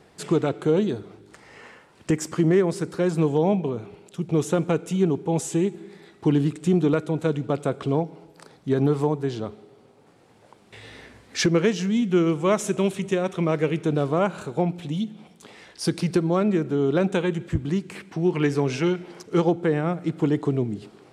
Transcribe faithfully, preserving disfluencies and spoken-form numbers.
discours d'accueil, d'exprimer en ce treize novembre toutes nos sympathies et nos pensées pour les victimes de l'attentat du Bataclan, il y a neuf ans déjà. Je me réjouis de voir cet amphithéâtre Marguerite de Navarre rempli, ce qui témoigne de l'intérêt du public pour les enjeux européens et pour l'économie.